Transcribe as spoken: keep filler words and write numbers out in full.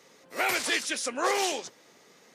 Let me teach you some rules!